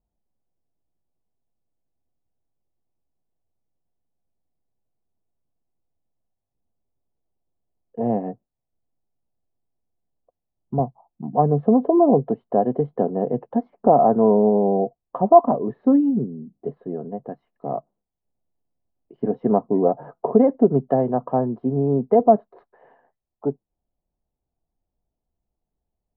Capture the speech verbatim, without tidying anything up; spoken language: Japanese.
ええ。ま、あの、そもそも論としてあれでしたよね。えっと、確か、あの、皮が薄いんですよね、確か。広島風は。クレープみたいな感じにでは作っ